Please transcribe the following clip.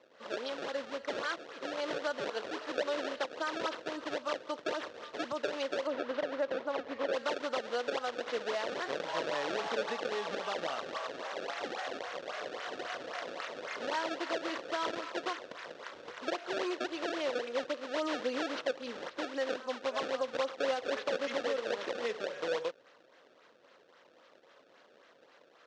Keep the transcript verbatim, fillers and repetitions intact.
Nie ma ryzyka, nie ma za dużo. Wszyscy będą tak samo, a w końcu po prostu ktoś nie potrzebuje tego, żeby zrobić jakąś samą figurę bardzo dobrze, dla do siebie. Jest ryzyko, jest zabawa. Ja mam tylko, że jest tam, tylko brakuje mi takiego, nie wiem, jest takiego luzu, jest taki sztywny, napompowany po prostu jakoś tak do góry.